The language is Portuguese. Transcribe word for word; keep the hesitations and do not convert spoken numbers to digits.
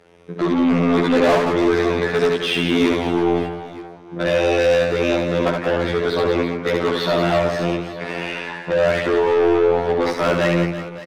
Muito legal, muito receptivo, é, bem, bem bacana, o pessoal bem, bem profissional, assim. Eu acho que eu vou gostar bem.